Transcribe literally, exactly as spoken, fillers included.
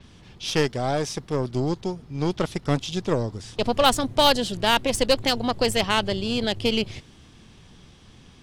chegar esse produto no traficante de drogas. E a população pode ajudar, percebeu que tem alguma coisa errada ali naquele...